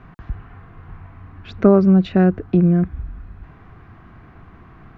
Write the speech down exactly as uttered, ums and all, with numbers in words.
Что означает имя?